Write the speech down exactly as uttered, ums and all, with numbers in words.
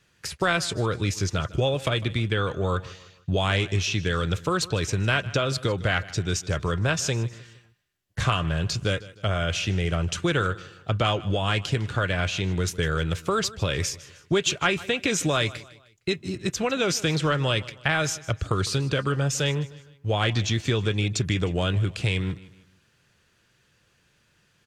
Express, or at least is not qualified to be there, or why is she there in the first place? And that does go back to this Deborah Messing comment that uh, she made on Twitter about why Kim Kardashian was there in the first place, which I think is like, it, it's one of those things where I'm like, as a person, Deborah Messing, why did you feel the need to be the one who came